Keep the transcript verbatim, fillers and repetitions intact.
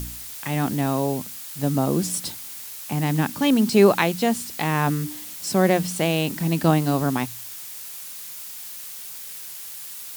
I don't know the most, and I'm not claiming to. I just am sort of saying, kind of going over my